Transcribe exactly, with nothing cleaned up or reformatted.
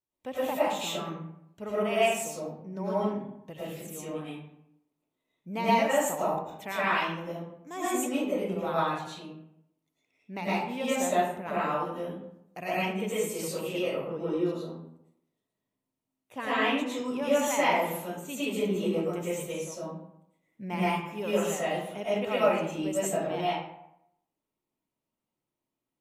Perfection, progresso, non perfezione. Never stop trying, mai smettere di provarci. Make yourself proud, rendi te stesso fiero, orgoglioso. Kind to yourself, sii gentile con te stesso. Make yourself a priority, questa per me.